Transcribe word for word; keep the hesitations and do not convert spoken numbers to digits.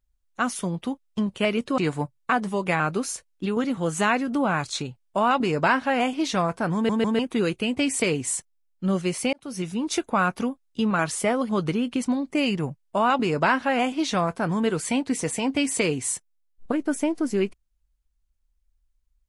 Assunto: inquérito ativo, advogados, Yuri Rosário Duarte, O A B barra R J número cento e oitenta e seis, novecentos e vinte e quatro, e Marcelo Rodrigues Monteiro, O A B barra R J número cento e sessenta e seis, oitocentos e oito.